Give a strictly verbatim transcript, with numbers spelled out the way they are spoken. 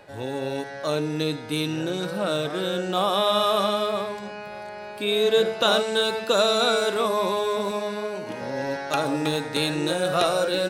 हो अन दिन हर नाम कीर्तन करो, हो अन दिन हर